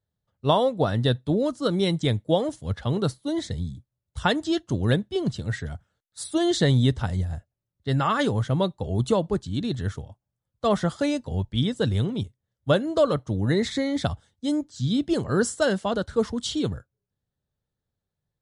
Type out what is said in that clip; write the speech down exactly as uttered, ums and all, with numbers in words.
老管家独自面见广府城的孙神医，谈及主人病情时，孙神医坦言，这哪有什么狗叫不吉利之说，倒是黑狗鼻子灵敏，闻到了主人身上因疾病而散发的特殊气味。